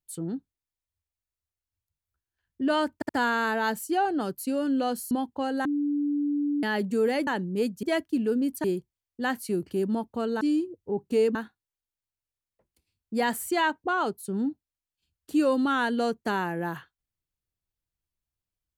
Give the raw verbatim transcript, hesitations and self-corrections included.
ọ̀tún. Lọ tààrà sí ọ̀nà tí ó ń lọ sí Mọ́kọ́lá. Ìrìn-àjò rẹ̀ gbà méje jẹ́ kìlómítà méje láti òkè Mọ́kọ́lá sí òkè Bá. Yà sí apá ọ̀tún kí o máa lọ tààrà.